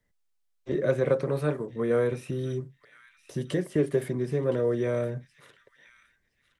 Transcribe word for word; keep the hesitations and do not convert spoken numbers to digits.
Eh, Hace rato no salgo. Voy a ver si, si que si este fin de semana voy a,